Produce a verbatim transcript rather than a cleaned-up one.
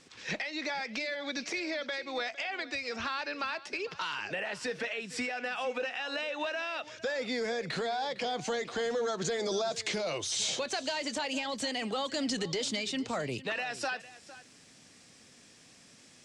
And you got Gary with the tea here, baby, where everything is hot in my teapot. Now that's it for A T L. Now over to L A. What up? Thank you, Head Crack. I'm Frank Kramer, representing the left coast. What's up, guys? It's Heidi Hamilton, and welcome to the Dish Nation party. Now that's... Uh,